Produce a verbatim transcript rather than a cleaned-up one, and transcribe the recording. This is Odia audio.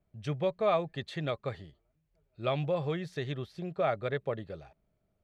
ଯୁବକ ଆଉ କିଛି ନ କହି, ଲମ୍ବ ହୋଇ ସେହି ଋଷିଙ୍କ ଆଗରେ ପଡ଼ିଗଲା।